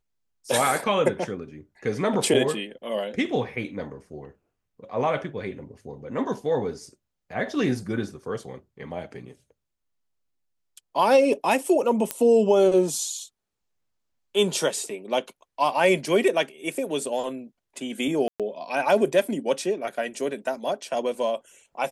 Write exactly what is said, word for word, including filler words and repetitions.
So I call it a trilogy because number trilogy. four, all right. People hate number four. A lot of people hate number four, but number four was actually as good as the first one, in my opinion. I I thought number four was interesting. Like I, I enjoyed it. Like if it was on T V, or I, I would definitely watch it. Like I enjoyed it that much. However, I